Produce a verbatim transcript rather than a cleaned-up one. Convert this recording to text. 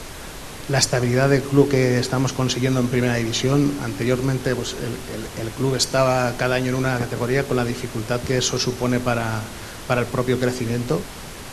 la estabilidad del club que estamos consiguiendo en Primera División. Anteriormente pues, el, el, el club estaba cada año en una categoría, con la dificultad que eso supone para, para el propio crecimiento.